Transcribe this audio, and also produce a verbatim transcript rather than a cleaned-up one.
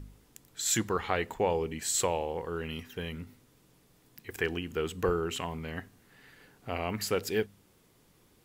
super high quality saw or anything if they leave those burrs on there. Um, so that's it.